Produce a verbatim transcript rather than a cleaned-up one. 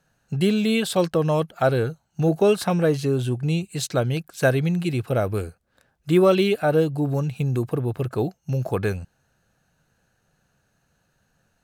दिल्ली सल्तनत आरो मुगल साम्रायजो जुगनि इस्लामिक जारिमिनगिरिफोराबो दिवाली आरो गुबुन हिन्दु फोरबोफोरखौ मुंख'दों।